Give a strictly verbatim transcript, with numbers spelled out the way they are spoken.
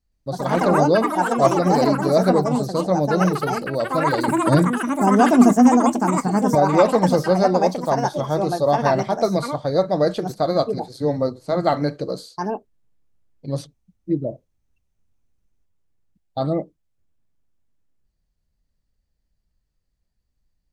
مسرحيات مسرحيات رمضان رمضان وافلام وافلام العيد، العيد دلوقتي دلوقتي بقت بقت مسلسلات مسلسلات رمضان رمضان ومسلسل... ومسلسلات وافلام العيد، فاهم. فدلوقتي المسلسلات اللي غطت على المسرحيات الصراحه يعني فدلوقتي حتى المسلسلات المسرحيات اللي ما بقتش غطت على بتتعرض على المسرحيات التلفزيون، بقت الصراحه، بتتعرض على يعني النت حتى بس. اه المسرحيات ما بقتش بس بتتعرض على مفيده. التلفزيون، بقت بتتعرض على النت بس. انا المسرحيات مفيدة. يعني